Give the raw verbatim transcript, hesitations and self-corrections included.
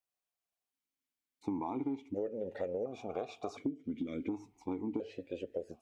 Zum Wahlrecht wurden im kanonischen Recht des Hochmittelalters zwei unterschiedliche Positionen